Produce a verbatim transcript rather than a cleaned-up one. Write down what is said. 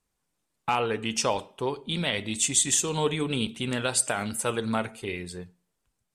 Alle diciotto i medici si sono riuniti nella stanza del marchese.